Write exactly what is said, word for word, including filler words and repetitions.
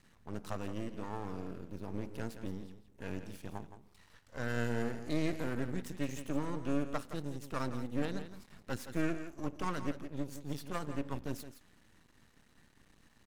On a travaillé dans euh, désormais quinze pays euh, différents. Euh, et euh, le but, c'était justement de partir des histoires individuelles, parce que autant la dé- l'histoire des déportations